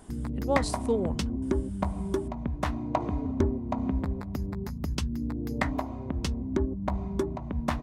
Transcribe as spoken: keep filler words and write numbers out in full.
It was Thorn.